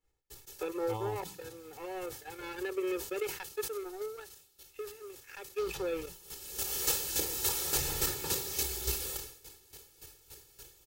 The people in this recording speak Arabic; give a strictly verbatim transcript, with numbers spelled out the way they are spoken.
فالموضوع اه كان اه انا انا بالنسبه لي حسيت ان هو شبه متحجم شويه.